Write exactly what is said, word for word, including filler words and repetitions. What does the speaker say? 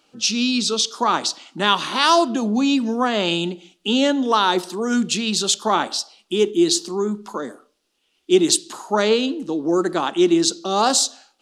Jesus Christ. Now, how do we reign in life through Jesus Christ? It is through prayer. It is praying the Word of God. It is us